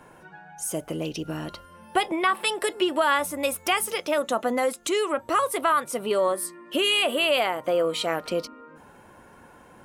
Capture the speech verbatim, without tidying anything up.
said the ladybird. "But nothing could be worse than this desolate hilltop and those two repulsive aunts of yours." "Hear, hear," they all shouted.